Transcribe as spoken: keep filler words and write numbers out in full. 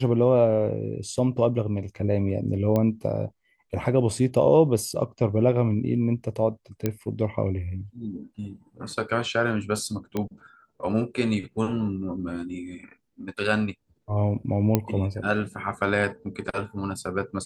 اللي هو الصمت أبلغ من الكلام، يعني اللي هو انت الحاجة بسيطة اه بس اكتر بلاغة من ايه ان انت تقعد تلف وتدور حواليها يعني. أكيد أكيد. أصلا كمان الشعر مش بس مكتوب، أو ممكن يكون م- يعني متغني، اه، ما هو ملقى مثلا. يتقال في حفلات، ممكن يتقال في مناسبات